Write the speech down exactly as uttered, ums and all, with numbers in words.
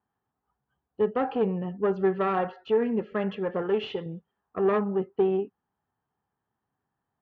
The bucking was revived during the French Revolution along with the